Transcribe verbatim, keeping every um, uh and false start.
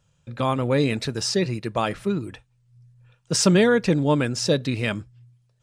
had gone away into the city to buy food. The Samaritan woman said to him,